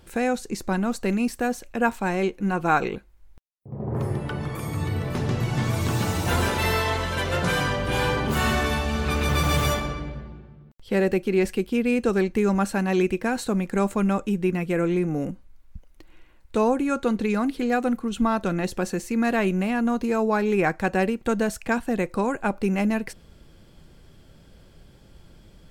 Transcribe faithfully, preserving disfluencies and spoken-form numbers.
Φέος Ισπανός τενίστας Ραφαέλ Ναδάλ. Χαίρετε κυρίες και κύριοι, το δελτίο μας αναλυτικά, στο μικρόφωνο η Ντίνα Γερολίμου. Το όριο των τριών χιλιάδων κρουσμάτων έσπασε σήμερα η Νέα Νότια Ουαλία, καταρρίπτοντας κάθε ρεκόρ από την έναρξη